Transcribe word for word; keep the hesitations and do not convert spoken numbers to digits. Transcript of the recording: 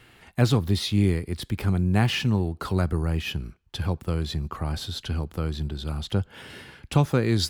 As of this year, it's become a national collaboration to help those in crisis, to help those in disaster. T O F A is